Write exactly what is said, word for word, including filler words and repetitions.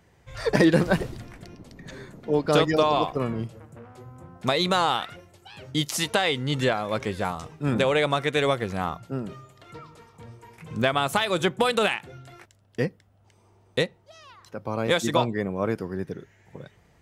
いらない。王冠あげようと思ったのに。まあ今いちたいにじゃわけじゃん、うん、で俺が負けてるわけじゃん、うん、でまあ最後じゅうポイントでええバラエティ番組の悪いとこ出てるこれ。